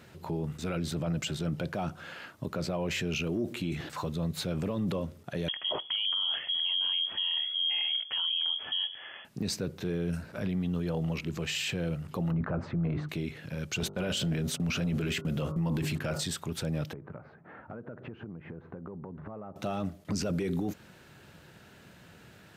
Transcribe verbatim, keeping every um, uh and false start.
zrealizowany przez M P K. Okazało się, że łuki wchodzące w rondo, a jak niestety eliminują możliwość komunikacji miejskiej przez Tereszyn, więc zmuszeni byliśmy do modyfikacji, skrócenia tej trasy. Ale tak cieszymy się z tego, bo dwa lata zabiegów